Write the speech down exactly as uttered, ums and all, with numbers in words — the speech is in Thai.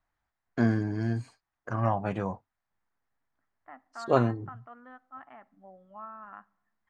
อืมต้องลองไปดูแต่ตอนส่วนแรกตอนต้นเลือกก็แอบงงว่า